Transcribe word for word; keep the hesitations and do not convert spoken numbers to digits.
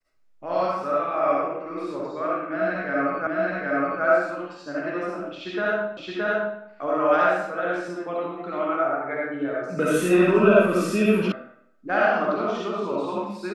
اه الصراحة كنت بص، هو السؤال بما انك انا كنت عايز تروح السنة دي مثلا في الشتاء، او لو عايز سفرية الصيف برضه ممكن اقول لك على حاجات فيها، بس بس بيقول لك في الصيف مش. لا لا، ما تروحش الأقصر وأسوان في الصيف.